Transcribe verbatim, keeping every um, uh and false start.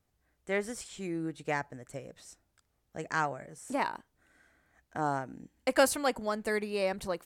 there's this huge gap in the tapes, like hours. Yeah. Um, it goes from like one thirty a.m. to like